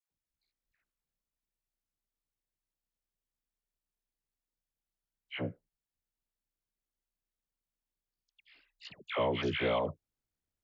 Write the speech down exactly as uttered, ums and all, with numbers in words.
Ja. Glaube ich, ja.